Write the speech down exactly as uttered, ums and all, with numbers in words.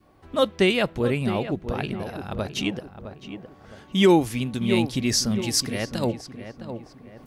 Notei-a, porém, algo pálida, abatida. E ouvindo minha inquirição discreta,